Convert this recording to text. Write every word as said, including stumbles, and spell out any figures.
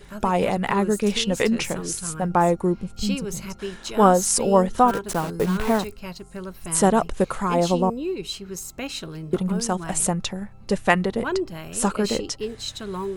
by an aggregation of interests than by a group of principles, was, or thought itself, imperative, set up the cry of alarm, feeling himself a centre, defended it, succoured it,